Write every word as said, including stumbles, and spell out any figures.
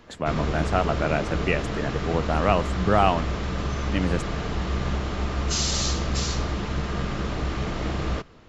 vaimolleen salaperäisen viestin, eli puhutaan Ralph Brown nimisestä